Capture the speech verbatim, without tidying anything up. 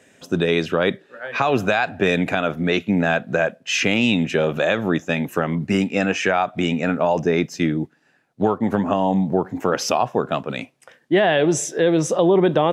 the days, right? Right? How's that been kind of making that that change of everything from being in a shop, being in it all day to working from home, working for a software company? Yeah, it was it was a little bit daunting.